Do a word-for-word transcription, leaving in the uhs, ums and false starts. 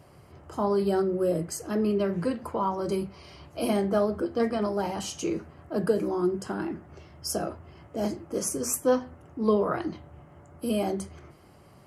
Paula Young wigs. I mean, they're good quality, and they'll they're going to last you a good long time. So that this is the Lauren, and